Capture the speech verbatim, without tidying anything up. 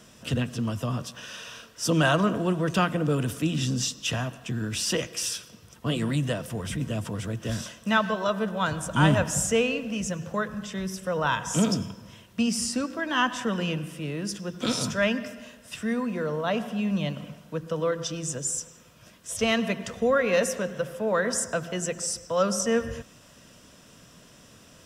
connected my thoughts. So Madeline, we're talking about Ephesians chapter six. Why don't you read that for us? Read that for us right there. Now, beloved ones, mm. I have saved these important truths for last. Mm. Be supernaturally infused with the mm. strength through your life union with the Lord Jesus. Stand victorious with the force of his explosive